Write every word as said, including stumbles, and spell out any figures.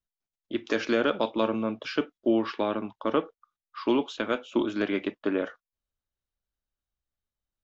Иптәшләре, атларыннан төшеп, куышларын корып, шул ук сәгать су эзләргә киттеләр.